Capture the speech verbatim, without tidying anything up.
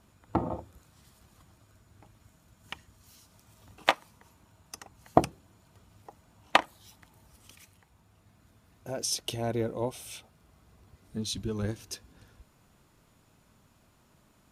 That's the carrier off, and should be left.